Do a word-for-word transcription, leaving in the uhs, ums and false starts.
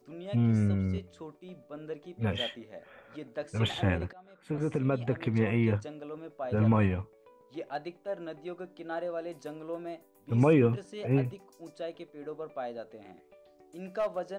दुनिया की सबसे امم छोटी बंदर की ماشي. प्रजाति है। ये दक्षिण نمشيها लك. अमेरिका में صيغة पश्चिमी المادة अमेजोन के الكيميائية जंगलों में पाए जाते हैं। للمية. ये अधिकतर नदियों के किनारे वाले जंगलों में बीस المية मीटर से ايه अधिक ऊंचाई के पेड़ों पर पाए जाते हैं। इनका वजन